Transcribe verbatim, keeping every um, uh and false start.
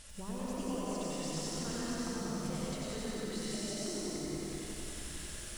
Why is the oyster sometimes unfit for use as food?